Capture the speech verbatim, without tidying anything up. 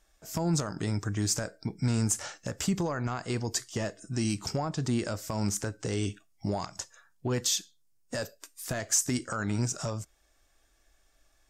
phones aren't being produced, that means that people are not able to get the quantity of phones that they want, which affects the earnings of